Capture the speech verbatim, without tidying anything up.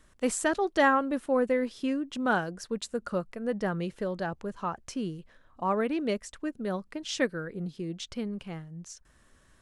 They settled down before their huge mugs, which the cook and the dummy filled up with hot tea, already mixed with milk and sugar in huge tin cans.